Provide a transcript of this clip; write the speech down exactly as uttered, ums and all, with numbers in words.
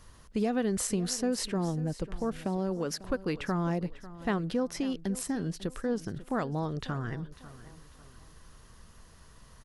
The evidence seemed so strong that the poor fellow was quickly tried, found guilty, and sentenced to prison for a long time.